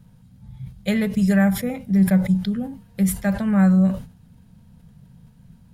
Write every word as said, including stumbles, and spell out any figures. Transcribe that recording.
El epígrafe del capítulo está tomado